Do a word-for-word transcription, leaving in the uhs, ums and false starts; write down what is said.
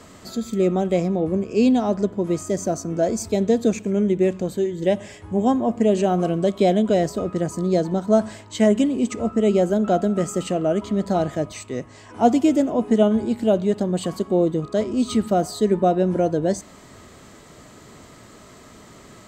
Süleyman Rəhimovun eyni adlı povesti əsasında İskəndər Coşqunun librettosu üzrə muğam opera janrında Gəlin Qayası operasını yazmaqla Şərqin ilk opera yazan qadın bəstəkarları kimi tarixə düşdü. Adı gedən operanın ilk radio tamaşası qoyduqda ilk ifasısı Rübabə Muradova